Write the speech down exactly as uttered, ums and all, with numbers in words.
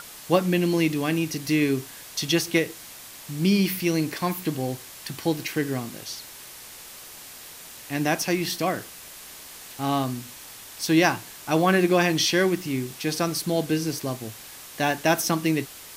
What minimally do I need to do to just get me feeling comfortable to pull the trigger on this? And that's how you start. Um, so yeah, I wanted to go ahead and share with you just on the small business level that that's something that